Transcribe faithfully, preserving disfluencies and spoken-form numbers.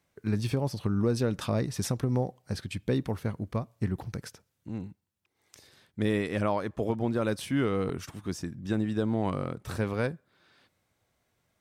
la différence entre le loisir et le travail, c'est simplement est-ce que tu payes pour le faire ou pas, et le contexte. Mmh. Mais et alors, et pour rebondir là-dessus, euh, je trouve que c'est bien évidemment euh, très vrai.